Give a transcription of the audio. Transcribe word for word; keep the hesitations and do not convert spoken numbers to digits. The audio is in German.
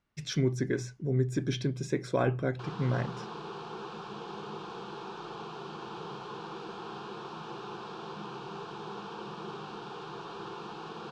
Nichts Schmutziges, womit sie bestimmte Sexualpraktiken meint.